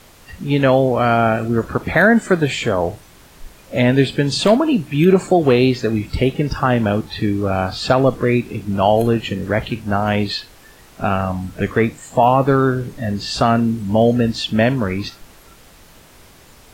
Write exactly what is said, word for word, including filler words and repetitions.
you know, uh, we were preparing for the show, and there's been so many beautiful ways that we've taken time out to uh, celebrate, acknowledge, and recognize um, the great father and son moments, memories